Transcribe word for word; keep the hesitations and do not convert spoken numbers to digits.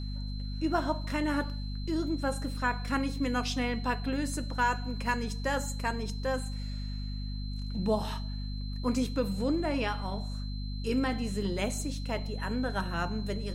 Überhaupt keiner hat irgendwas gefragt. Kann ich mir noch schnell ein paar Klöße braten? Kann ich das? Kann ich das? Boah. Und ich bewundere ja auch immer diese Lässigkeit, die andere haben, wenn ihre